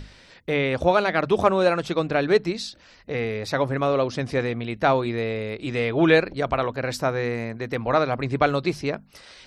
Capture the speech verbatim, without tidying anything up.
Eh, juega en la Cartuja, nueve de la noche contra el Betis. Eh, se ha confirmado la ausencia de Militao y de, y de Güler ya para lo que resta de, de temporada, es la principal noticia.